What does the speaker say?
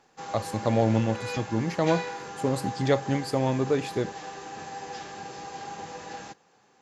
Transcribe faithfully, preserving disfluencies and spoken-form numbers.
Aslında tam ormanın ortasına kurulmuş ama sonrasında ikinci. Abdülhamit zamanında da işte